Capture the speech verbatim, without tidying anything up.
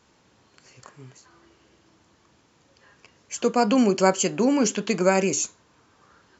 что подумают вообще думаю что ты говоришь